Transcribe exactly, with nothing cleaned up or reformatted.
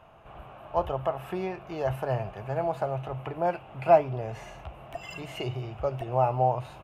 Otro perfil y de frente. Tenemos a nuestro primer Reines. Y sí, continuamos.